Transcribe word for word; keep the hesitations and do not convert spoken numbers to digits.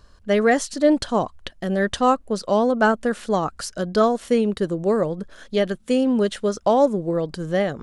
They rested and talked, and their talk was all about their flocks, a dull theme to the world, yet a theme which was all the world to them.